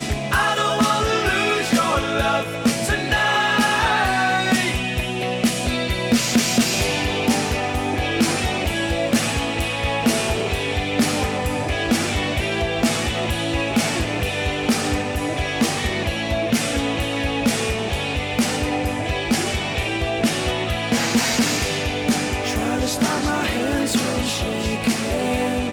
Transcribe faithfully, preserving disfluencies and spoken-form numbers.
I don't wanna lose your love tonight. Try to stop my hands from shaking.